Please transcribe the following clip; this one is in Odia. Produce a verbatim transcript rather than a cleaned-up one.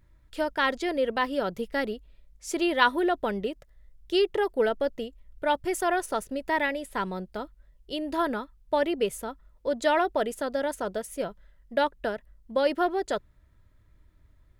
ମୁଖ୍ୟ କାର୍ଯ୍ୟନିର୍ବାହୀ ଅଧିକାରୀ ଶ୍ରୀ ରାହୁଲ ପଣ୍ଡିତ, କିଟ୍‌ର କୁଳପତି ପ୍ରଫେସର ସସ୍ମିତାରାଣୀ ସାମନ୍ତ, ଇନ୍ଧନ, ପରିବେଶ ଓ ଜଳ ପରିଷଦର ସଦସ୍ୟ ଡକ୍ଟର ବୈଭବ ଚ